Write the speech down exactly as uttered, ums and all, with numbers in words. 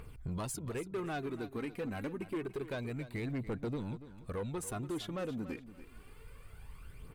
Bus break down ஆகுறத குறைக்க நடவடிக்கை எடுத்திருக்காங்கன்னு கேள்விப்பட்டதும் ரொம்ப சந்தோஷமா இருந்தது.